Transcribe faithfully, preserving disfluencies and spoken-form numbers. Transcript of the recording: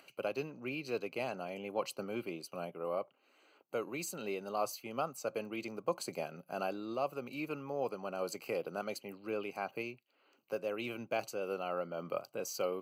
but I didn't read it again. I only watched the movies when I grew up. But recently, in the last few months, I've been reading the books again, and I love them even more than when I was a kid, and that makes me really happy that they're even better than I remember. They're so